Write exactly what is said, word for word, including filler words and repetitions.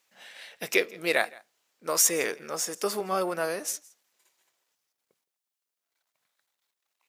Es que, mira, no sé, no sé, ¿tú has fumado alguna vez?